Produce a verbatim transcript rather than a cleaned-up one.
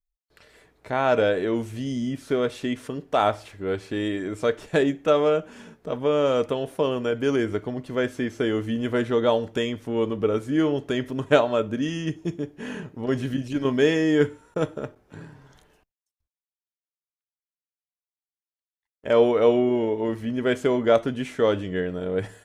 Cara, eu vi isso, eu achei fantástico. Eu achei. Só que aí tava. Tava. Tão falando, né? Beleza, como que vai ser isso aí? O Vini vai jogar um tempo no Brasil, um tempo no Real Madrid. Vão dividir no meio. É o, é o, o Vini vai ser o gato de Schrödinger, né?